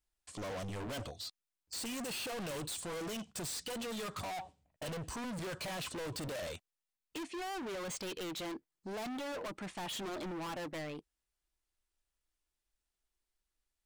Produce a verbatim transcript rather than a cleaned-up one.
flow on your rentals. See the show notes for a link to schedule your call and improve your cash flow today. If you're a real estate agent, lender, or professional in Waterbury,